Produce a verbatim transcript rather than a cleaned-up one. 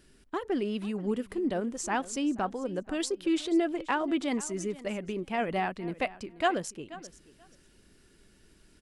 I believe you would have condoned the South Sea Bubble and the persecution of the Albigenses if they had been carried out in effective colour schemes.